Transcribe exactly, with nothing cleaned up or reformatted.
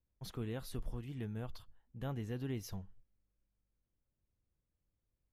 Scolaire se produit le meurtre d'un des adolescents.